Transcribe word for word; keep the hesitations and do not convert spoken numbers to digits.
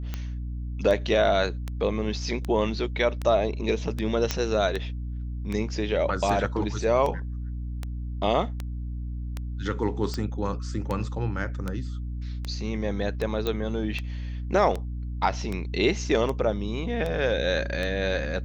daqui a pelo menos cinco anos eu quero estar ingressado em uma dessas áreas. Nem que seja Mas a área policial. Hã? Você já colocou cinco, an- cinco anos como meta, não é isso? Sim, minha meta é mais ou menos. Não, assim, esse ano pra mim é, é, é